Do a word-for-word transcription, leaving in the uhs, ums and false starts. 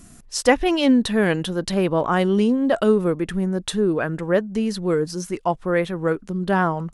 Stepping in turn to the table, I leaned over between the two and read these words as the operator wrote them down.